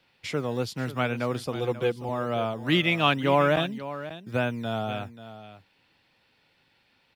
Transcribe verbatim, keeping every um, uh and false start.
I'm sure the listeners sure might have noticed a little bit more uh, reading on your end than uh,